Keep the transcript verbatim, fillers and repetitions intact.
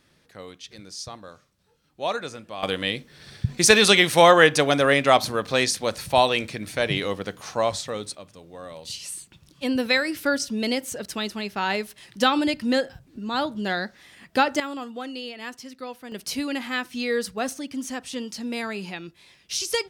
coach in the summer. Water doesn't bother me. He said he was looking forward to when the raindrops were replaced with falling confetti over the crossroads of the world. Jeez. In the very first minutes of twenty twenty-five, Dominic Mi- Mildner got down on one knee and asked his girlfriend of two and a half years, Wesley Conception, to marry him. She said